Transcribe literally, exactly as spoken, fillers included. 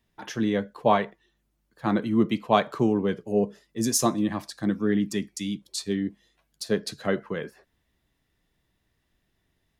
naturally are quite kind of, you would be quite cool with, or is it something you have to kind of really dig deep to to, to cope with?